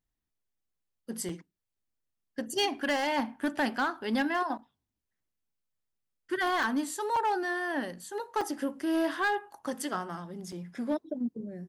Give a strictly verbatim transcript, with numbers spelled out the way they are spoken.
그치? 그치? 그래. 그렇다니까? 왜냐면, 그래. 아니, 수모로는, 수모까지 그렇게 할 것 같지가 않아. 왠지. 그거 정도는.